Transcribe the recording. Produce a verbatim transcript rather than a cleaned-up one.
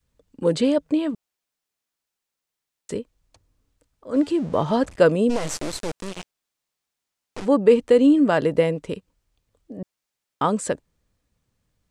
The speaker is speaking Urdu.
مجھے اپنے سے ان کی بہت کمی محسوس ہوتی ہے۔ وہ بہترین والدین تھے، مانگ سکتے